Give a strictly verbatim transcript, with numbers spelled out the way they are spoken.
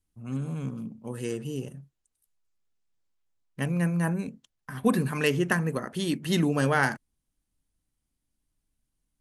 อืมโอเคพี่งั้นงั้นงั้นอ่ะพูดถึงทำเลที่ตั้งดีกว่าพี่พี่รู้ไหมว่า